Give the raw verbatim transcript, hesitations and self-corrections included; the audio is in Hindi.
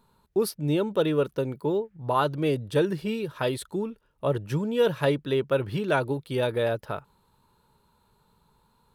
उस नियम परिवर्तन को बाद में जल्द ही हाई स्कूल और जूनियर हाई प्ले पर भी लागू किया गया था।